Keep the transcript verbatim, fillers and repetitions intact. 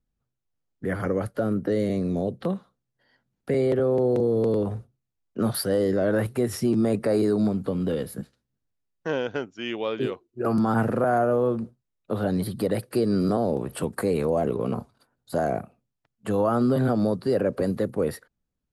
viajar bastante en moto, pero no sé, la verdad es que sí me he caído un montón de veces. Sí, igual Y yo. lo más raro, o sea, ni siquiera es que no choqué o algo, ¿no? O sea, yo ando en la moto y de repente, pues,